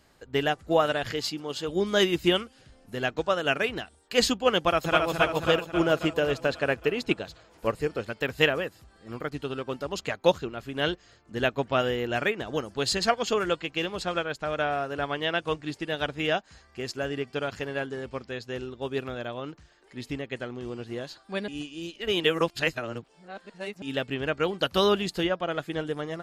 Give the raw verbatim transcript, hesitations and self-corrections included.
de la cuadragésimo segunda edición de la Copa de la Reina. ¿Qué supone para Zaragoza acoger una cita de estas características? Por cierto, es la tercera vez, en un ratito te lo contamos, que acoge una final de la Copa de la Reina. Bueno, pues es algo sobre lo que queremos hablar a esta hora de la mañana con Cristina García, que es la directora general de Deportes del Gobierno de Aragón. Cristina, ¿qué tal? Muy buenos días. Bueno. Y, y, y, y la primera pregunta, ¿todo listo ya para la final de mañana?